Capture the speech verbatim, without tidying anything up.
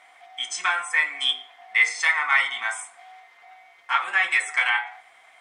いちばん線に列車が参ります。危ないですから